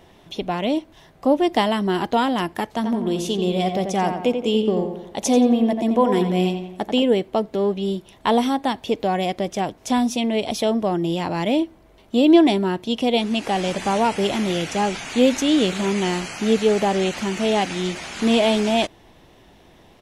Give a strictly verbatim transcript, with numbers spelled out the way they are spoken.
ဖြစ်ပါတယ်။ကိုဗစ်ကာလမှာအသွားအလာကန့်သတ်မှုတွေရှိနေတဲ့အတွက်ကြောင့်တစ်သီးကိုအချိန်မီမတင်ပို့နိုင်ပဲအသီးတွေပုတ်တိုးပြီးအလဟတဖြစ်သွားတဲ့အတွက်ကြောင့်ချမ်းရှင်တွေအရှုံးပေါ်နေရပါတယ်။ရေးမြို့နယ်မှာပြီးခဲ့တဲ့နှစ်ကလည်းတဘာဝဘေးအန္တရာယ်ကြောင့်ရေကြီးရေလွှမ်းတာမြေပြိုတာတွေခံခဲ့ရပြီးနေအိမ်နဲ့